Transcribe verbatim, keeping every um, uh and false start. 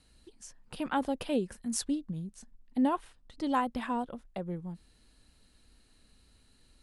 Next came other cakes and sweetmeats, enough to delight the heart of everyone.